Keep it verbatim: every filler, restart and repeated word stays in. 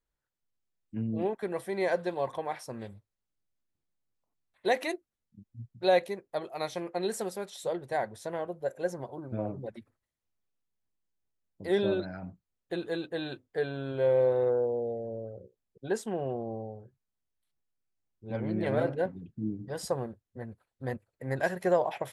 مم. وممكن رافينيا يقدم ارقام احسن منه. لكن لكن قبل انا عشان انا لسه ما سمعتش السؤال بتاعك، بس انا هرد، لازم اقول اه، المعلومه دي. خلصانة ال يا عم. ال ال ال ال آه، اللي اسمه لامين لامين يامال يامال. ده، يسطا من من من من الاخر كده هو احرف